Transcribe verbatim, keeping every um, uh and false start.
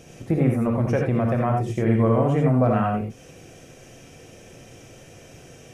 Utilizzano concetti matematici rigorosi non banali.